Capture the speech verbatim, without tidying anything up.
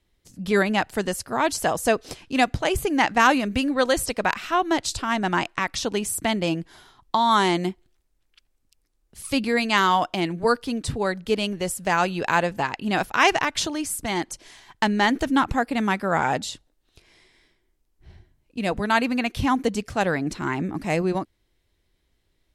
gearing up for this garage sale. So, you know, placing that value and being realistic about how much time am I actually spending on figuring out and working toward getting this value out of that. You know, if I've actually spent a month of not parking in my garage, you know, we're not even going to count the decluttering time. Okay. We won't.